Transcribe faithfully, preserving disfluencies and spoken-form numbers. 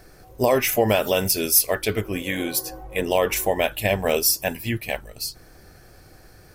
Large format lenses are typically used in large format cameras and view cameras.